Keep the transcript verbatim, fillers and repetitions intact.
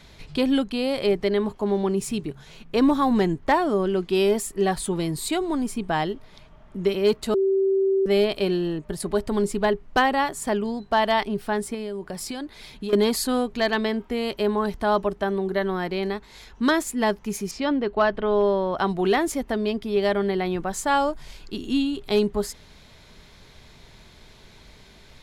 ¿Qué es lo que eh, tenemos como municipio? Hemos aumentado lo que es la subvención municipal, de hecho, del presupuesto municipal para salud, para infancia y educación, y en eso claramente hemos estado aportando un grano de arena, más la adquisición de cuatro ambulancias también que llegaron el año pasado, y, y e imposible